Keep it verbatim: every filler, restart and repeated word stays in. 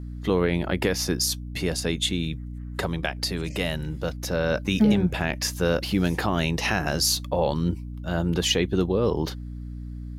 exploring, I guess it's P S H E coming back to again, but uh, the mm. impact that humankind has on um, the shape of the world.